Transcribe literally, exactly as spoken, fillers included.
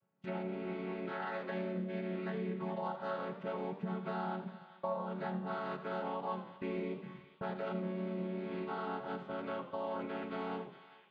جعلني الليل رأى كوكبا قال هذا ربي فلما أفل قال لا